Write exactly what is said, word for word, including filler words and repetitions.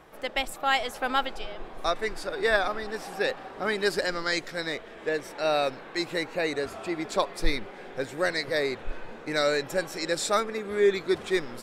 The best fighters from other gyms? I think so, yeah. I mean, this is it. I mean, there's an M M A clinic, there's um, B K K, there's G B Top Team, there's Renegade, you know, Intensity. There's so many really good gyms